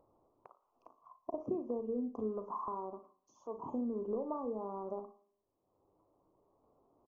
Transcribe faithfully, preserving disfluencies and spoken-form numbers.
A tiberrint n lebḥer, cceḍḥ-im d lumayaṛ.